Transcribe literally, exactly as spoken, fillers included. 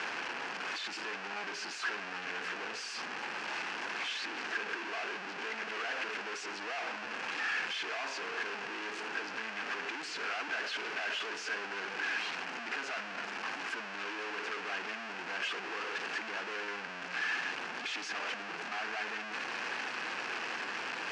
Let's just ignite as a screenwriter for this. She could be lauded as being a director for this as well. She also could be as being a producer. I would actually, actually say that because I'm familiar with her writing, we've actually worked together, and she's helped me with my writing.